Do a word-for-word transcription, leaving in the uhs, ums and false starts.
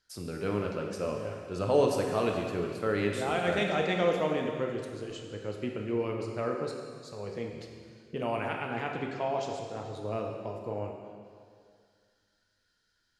and they're doing it like so. Yeah. There's a whole psychology to it. It's very interesting. Yeah, I, I think I think I was probably in the privileged position because people knew I was a therapist. So I think, you know, and I, and I had to be cautious with that as well, of going,